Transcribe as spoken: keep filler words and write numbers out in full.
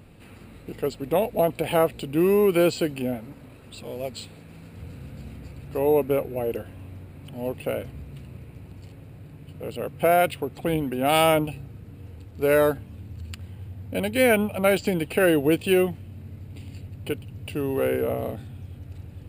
because we don't want to have to do this again. So let's go a bit wider. Okay. So there's our patch. We're clean beyond there. And again, a nice thing to carry with you. Get to a uh,